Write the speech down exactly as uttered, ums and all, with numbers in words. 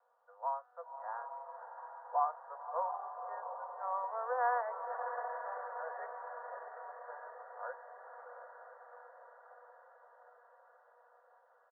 Lots of cash, lots of focus, no erection, addiction, heart.